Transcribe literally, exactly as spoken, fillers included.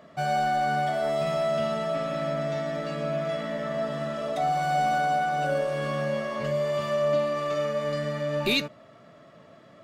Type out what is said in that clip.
Eat